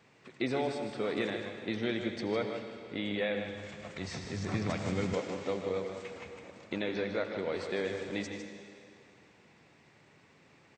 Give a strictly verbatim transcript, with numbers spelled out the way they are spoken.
He's awesome to it, you know. He's really good to work. He, um, he's, he's, he's like a robot dog world. He knows exactly what he's doing, and he's